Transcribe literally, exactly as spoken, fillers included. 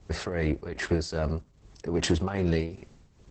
three, which was um, which was mainly